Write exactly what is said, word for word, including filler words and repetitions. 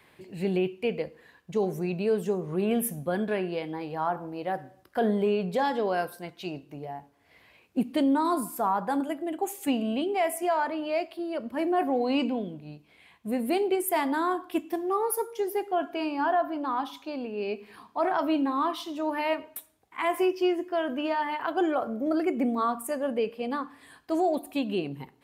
Related जो videos जो reels बन रही है ना यार, मेरा कलेजा जो है उसने चीर दिया है। इतना ज़्यादा मतलब मेरे को फीलिंग ऐसी आ रही है कि भाई मैं रो ही दूँगी। विविन डिसैना कितना सब चीज़ें करते हैं यार अविनाश के लिए, और अविनाश जो है ऐसी चीज़ कर दिया है। अगर मतलब कि दिमाग से अगर देखें ना तो वो उसकी गेम है।